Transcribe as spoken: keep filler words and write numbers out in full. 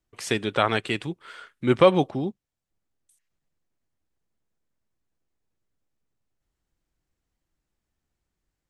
qui essayent de t'arnaquer et tout, mais pas beaucoup.